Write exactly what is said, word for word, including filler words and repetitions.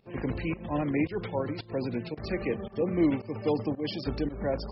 to compete on a major party's presidential ticket. The move fulfills the wishes of Democrats